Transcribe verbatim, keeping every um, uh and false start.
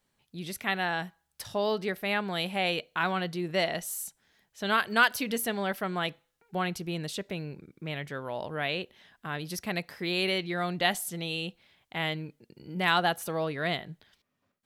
you just kind of told your family, hey, I want to do this. So not not too dissimilar from like wanting to be in the shipping manager role, right? Uh, you just kind of created your own destiny, and now that's the role you're in.